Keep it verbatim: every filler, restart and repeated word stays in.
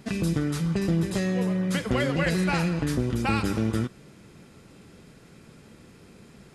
Wait, wait, stop, stop.